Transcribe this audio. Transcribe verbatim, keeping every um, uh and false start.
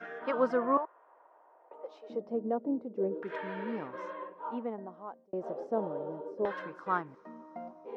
It was a rule that she should take nothing to drink between meals, even in the hot days of summer in that sultry climate.